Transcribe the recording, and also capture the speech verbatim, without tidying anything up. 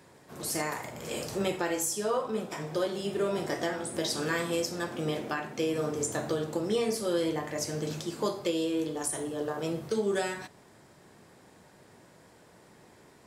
O sea, eh, me pareció, me encantó el libro, me encantaron los personajes, una primer parte donde está todo el comienzo de la creación del Quijote, la salida a la aventura.